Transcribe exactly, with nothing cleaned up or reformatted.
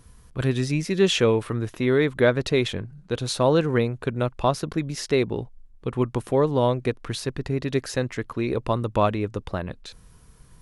But it is easy to show from the theory of gravitation that a solid ring could not possibly be stable, but would before long get precipitated eccentrically upon the body of the planet.